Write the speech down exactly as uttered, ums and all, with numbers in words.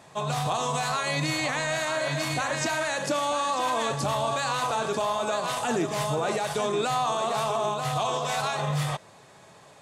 فوق عینیه در شب تو تا به ابد بالا علی و ید الله